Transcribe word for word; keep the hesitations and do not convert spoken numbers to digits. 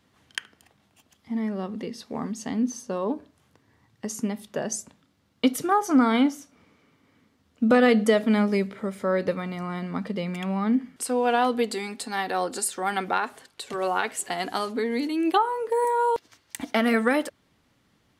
And I love these warm scents, so a sniff test. It smells nice, but I definitely prefer the vanilla and macadamia one. So what I'll be doing tonight, I'll just run a bath to relax and I'll be reading Gone Girl. And I read